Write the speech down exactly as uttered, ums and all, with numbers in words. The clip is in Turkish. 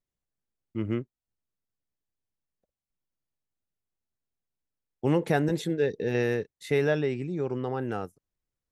Hı hı. Bunun kendini şimdi e, şeylerle ilgili yorumlaman lazım.